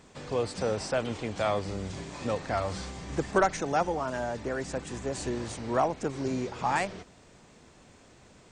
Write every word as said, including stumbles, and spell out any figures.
Close to seventeen thousand milk cows. The production level on a dairy such as this is relatively high.